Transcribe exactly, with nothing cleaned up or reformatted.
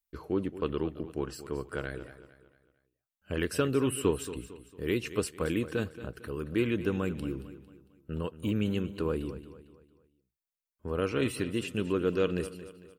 приходе под руку польского короля. Александр Усовский. Речь Посполита от колыбели до могилы, но именем твоим. Выражаю сердечную благодарность